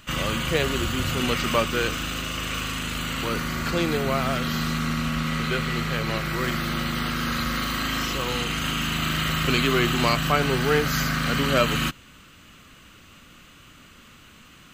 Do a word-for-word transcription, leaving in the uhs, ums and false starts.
Uh, you can't really do too much about that. But cleaning wise, it definitely came out great. So I'm gonna get ready to do my final rinse. I do have a